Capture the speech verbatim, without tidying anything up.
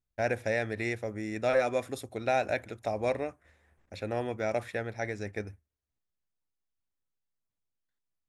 عارف هيعمل ايه، فبيضيع بقى فلوسه كلها على الاكل بتاع بره، عشان هو ما بيعرفش يعمل حاجه زي كده.